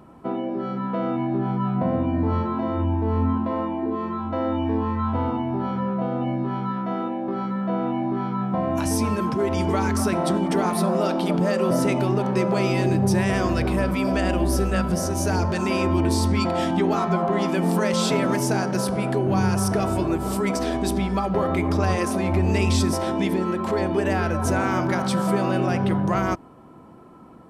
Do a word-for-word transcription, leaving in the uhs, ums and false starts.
I seen them pretty rocks like dewdrops on lucky petals. Take a look, they weighing it down like heavy metals. And ever since I've been able to speak, yo, I've been breathing fresh air inside the speaker while I scuffle and freaks. This be my working class League of Nations, leaving the crib without a dime. Got you feeling like your rhyme